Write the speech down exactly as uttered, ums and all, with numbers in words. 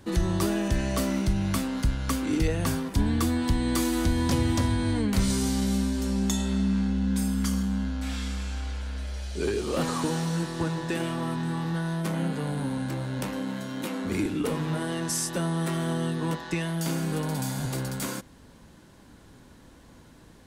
Yeah. Debajo del puente abandonado, mi lona está goteando.